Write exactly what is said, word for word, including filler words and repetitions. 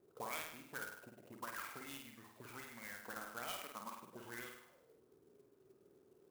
паразиты, такие большие, недостижимые города, потому что ты живешь